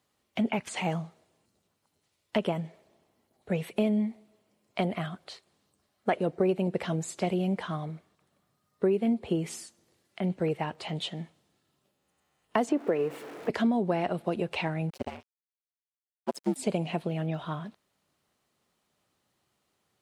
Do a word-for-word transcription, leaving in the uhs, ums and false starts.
and exhale. Again, breathe in and out. Let your breathing become steady and calm. Breathe in peace and breathe out tension. As you breathe, become aware of what you're carrying today. What's been sitting heavily on your heart?